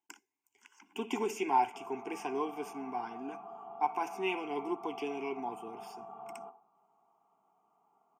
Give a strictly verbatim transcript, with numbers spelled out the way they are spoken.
Tutti questi marchi, compresa l'Oldsmobile, appartenevano al gruppo General Motors.